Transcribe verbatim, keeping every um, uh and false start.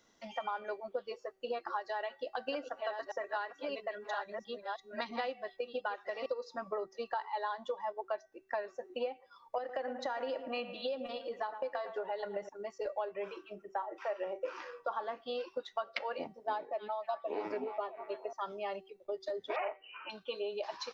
तमाम लोगों को दे सकती है। कहा जा रहा है कि अगले सप्ताह तक सरकार के कर्मचारियों की महंगाई भत्ते की बात करें तो उसमें बढ़ोतरी का ऐलान जो है वो कर, कर सकती है और कर्मचारी अपने डीए में इजाफे का जो है लंबे समय से ऑलरेडी इंतजार कर रहे थे। तो हालांकि कुछ वक्त और इंतजार करना होगा, पर ये जरूर बात के सामने आ रही कि बहुत जल्द जो है इनके लिए ये अच्छी